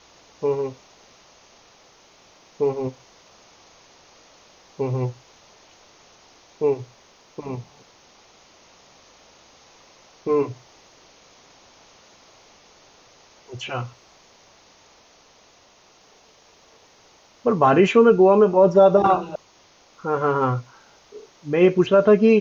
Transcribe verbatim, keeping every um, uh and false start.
हुँ, हुँ। हुँ, हुँ। हुँ, हुँ। हुँ, हुँ। हुँ। अच्छा। पर बारिशों में गोवा में बहुत ज़्यादा हाँ, हाँ, हाँ। मैं ये पूछ रहा था कि